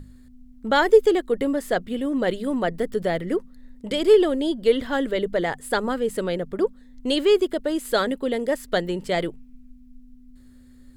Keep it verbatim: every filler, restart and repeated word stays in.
బాధితుల కుటుంబ సభ్యులు మరియు మద్దతుదారులు డెర్రీలోని గిల్డ్హాల్ వెలుపల సమావేశమైనప్పుడు నివేదికపై సానుకూలంగా స్పందించారు.